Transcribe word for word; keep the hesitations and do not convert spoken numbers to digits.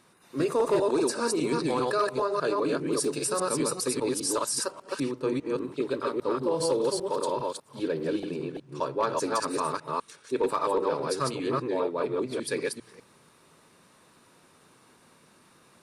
美國國會參議院外交關係委員會星期三九月十四號以十七票對兩票嘅壓倒多數通過咗二零一二年台灣政策法案。呢部法案由參議院外委會主席嘅